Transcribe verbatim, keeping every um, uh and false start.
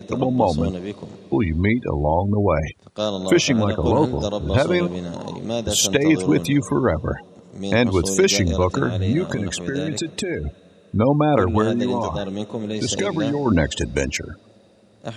moment will you meet along the way. Fishing like a local and having stays with you forever. And with Fishing Booker, you can experience it too, no matter where you are. Discover your next adventure.